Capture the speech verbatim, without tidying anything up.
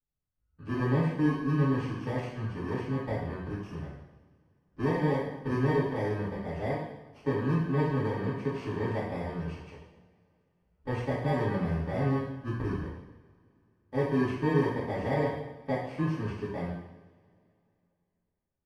девяносто и на сейчас интересно одной причиной. Это примеры правильно показать, что в них можно вернуться всего за пару месяцев. Поскакали на Майдане и прыгали. Эта история показала, как в сущности понять.